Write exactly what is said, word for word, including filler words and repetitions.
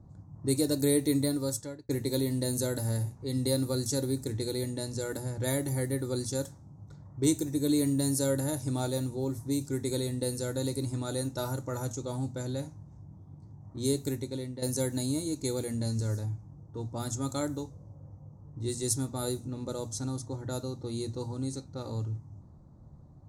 देखिए the great Indian bustard critically endangered है, Indian vulture भी क्रिटिकली इंडेंजर्ड है, रेड हेडेड वल्चर भी क्रिटिकली इंडेंजर्ड है, हिमालयन वोल्फ भी क्रिटिकली इंडेंजर्ड है, लेकिन हिमालयन ताहर पढ़ा चुका हूँ पहले, ये क्रिटिकली इंडेंजर्ड नहीं है, ये केवल इंडेंजर्ड है। तो पाँचवा काट दो, जिस जिसमें पाँच नंबर ऑप्शन है उसको हटा दो, तो ये तो हो नहीं सकता। और